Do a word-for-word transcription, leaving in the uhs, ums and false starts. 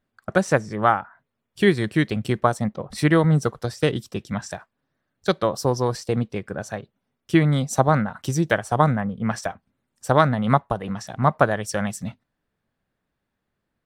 私たちは きゅうじゅうきゅうてんきゅうパーセント 狩猟民族として生きてきました。ちょっと想像してみてください。急にサバンナ、気づいたらサバンナにいました。サバンナにマッパでいました。マッパである必要はないですね。